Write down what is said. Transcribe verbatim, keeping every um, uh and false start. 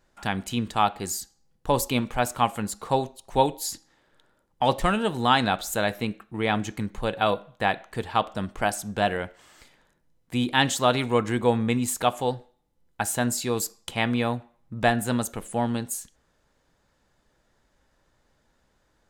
Time Team Talk, his post-game press conference quote, quotes, alternative lineups that I think Real can put out that could help them press better. The Ancelotti-Rodrigo mini scuffle, Asensio's cameo, Benzema's performance.